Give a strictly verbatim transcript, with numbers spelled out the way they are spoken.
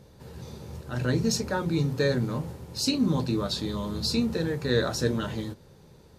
A raíz de ese cambio interno, sin motivación, sin tener que hacer una agenda,